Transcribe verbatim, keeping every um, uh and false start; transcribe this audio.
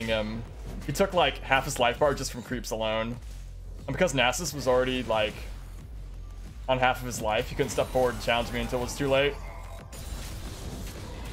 him. He took like half his life bar just from creeps alone. And because Nasus was already like on half of his life, he couldn't step forward and challenge me until it was too late.